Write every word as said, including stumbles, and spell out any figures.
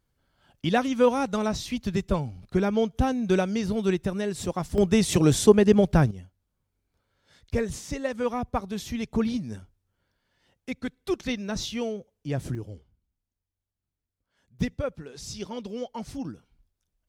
Il arrivera dans la suite des temps que la montagne de la maison de l'Éternel sera fondée sur le sommet des montagnes, qu'elle s'élèvera par-dessus les collines et que toutes les nations y afflueront. Des peuples s'y rendront en foule